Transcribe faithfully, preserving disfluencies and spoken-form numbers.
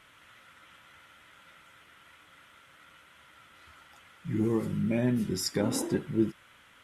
You're a man disgusted with